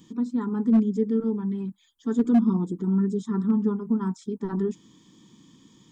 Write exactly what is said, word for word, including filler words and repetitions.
পাশাপাশি আমাদের নিজেদেরও মানে সচেতন হওয়া উচিত। আমরা যে সাধারণ জনগণ আছি তাদের